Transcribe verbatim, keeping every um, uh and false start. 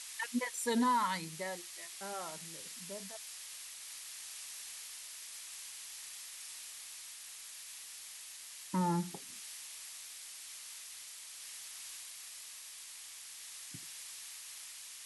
الأمن الصناعي ده ال- اه ال- ده ده اه